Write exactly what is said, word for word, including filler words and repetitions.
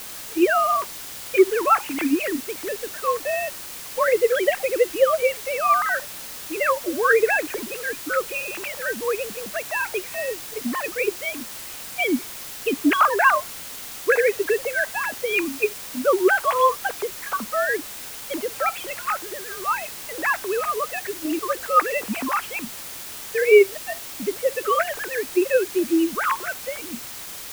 Deal? If they're watching their hands because of COVID, or is it really that big of a deal if they are, you know, worried about drinking or smoking and or avoiding things like that? Because it's not a great thing. And it's not about whether it's a good thing or a bad thing. It's the level of discomfort and disruption it causes in their life. And that's what we want to look at, because when you go with COVID and hand washing, there is the typical, and then there's the O C D realm of things.